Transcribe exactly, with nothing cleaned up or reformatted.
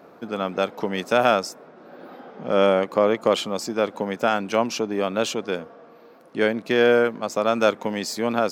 میدونم در کمیته هست، کار کارشناسی در کمیته انجام شده یا نشده، یا اینکه مثلا در کمیسیون هست